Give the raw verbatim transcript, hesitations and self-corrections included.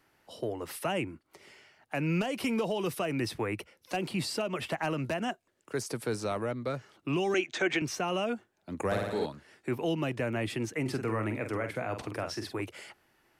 Hall of Fame. And making the Hall of Fame this week, thank you so much to Alan Bennett, Christopher Zaremba, Laurie Turgeon-Salo, and Greg Bourne, who've all made donations into the running of the Retro Hour podcast this week.